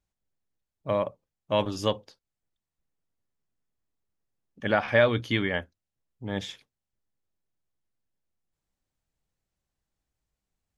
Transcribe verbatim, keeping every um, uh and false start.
اه اه بالظبط. الأحياء والكيو يعني. ماشي.